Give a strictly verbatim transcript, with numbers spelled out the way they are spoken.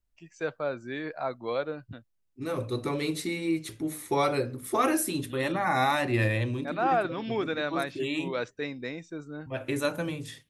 que que você ia fazer agora? Não, totalmente, tipo, fora. Fora, assim, tipo, é na Uhum. área, é É muito na área, não interessante, eu muda, sempre né? Mas, tipo, gostei. as tendências, né? Mas- exatamente.